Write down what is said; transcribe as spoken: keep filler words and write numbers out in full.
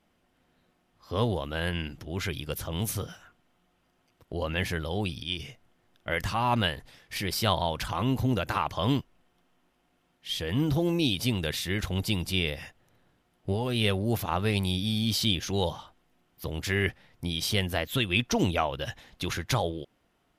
和我们不是一个层次。我们是蝼蚁，而他们是笑傲长空的大鹏。神通秘境的十重境界，我也无法为你一一细说。总之，你现在最为重要的就是照我